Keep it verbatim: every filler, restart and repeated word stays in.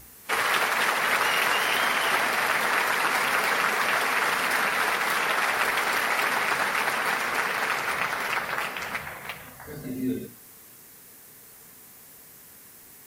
Questa è Dio.